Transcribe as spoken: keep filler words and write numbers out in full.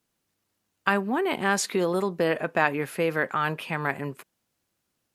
I want to ask you a little bit about your favorite on-camera environment.